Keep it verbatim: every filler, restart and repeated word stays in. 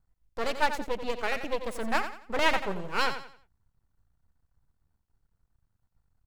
தொலைக்காட்சி பெட்டியை கழட்டி வைக்க சொன்னா விளையாட போனீங்களா?